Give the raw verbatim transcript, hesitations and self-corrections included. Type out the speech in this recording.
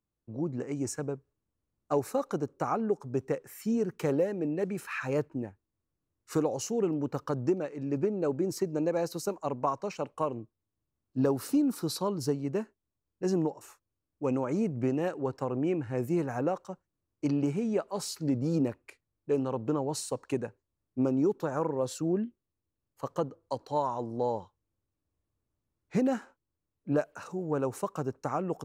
موجود لأي سبب، أو فاقد التعلق بتأثير كلام النبي في حياتنا في العصور المتقدمة اللي بيننا وبين سيدنا النبي عليه الصلاة والسلام أربعتاشر قرن. لو في انفصال زي ده لازم نقف ونعيد بناء وترميم هذه العلاقة اللي هي أصل دينك، لأن ربنا وصى بكده: من يطع الرسول فقد أطاع الله. هنا لا، هو لو فقد التعلق